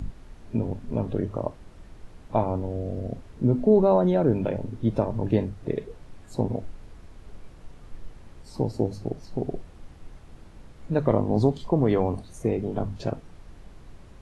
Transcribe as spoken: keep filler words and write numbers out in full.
の、なんというか、あの、向こう側にあるんだよね、ギターの弦って。その、そうそうそうそう。だから覗き込むような姿勢になっちゃ